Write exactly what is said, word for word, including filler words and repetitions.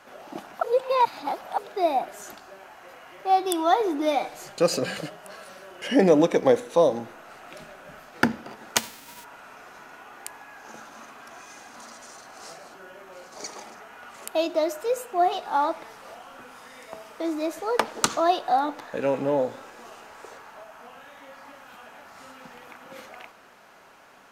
Look at the heck of this. Daddy, what is this? Just a, trying to look at my thumb. Hey, does this light up? Does this look light up? I don't know.